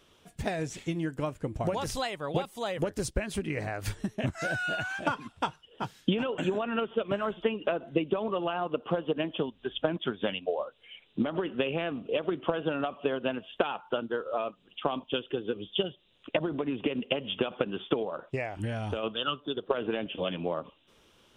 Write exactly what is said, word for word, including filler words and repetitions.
Pez in your glove compartment. What, what flavor? What, what flavor? What dispenser do you have? You know, you want to know something interesting? Uh, they don't allow the presidential dispensers anymore. Remember, they have every president up there, then it stopped under uh, Trump just because it was just everybody was getting edged up in the store. Yeah, yeah. So they don't do the presidential anymore.